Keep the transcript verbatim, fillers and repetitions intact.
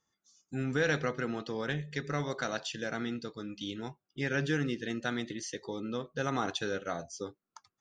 Un vero e proprio motore che provoca l'acceleramento continuo, in ragione di trenta metri al secondo, della marcia del razzo.